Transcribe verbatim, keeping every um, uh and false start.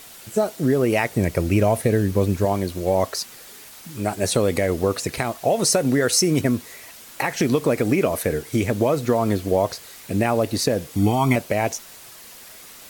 He's not really acting like a leadoff hitter. He wasn't drawing his walks. Not necessarily a guy who works the count. All of a sudden, we are seeing him actually look like a leadoff hitter. He was drawing his walks, and now, like you said, long at bats.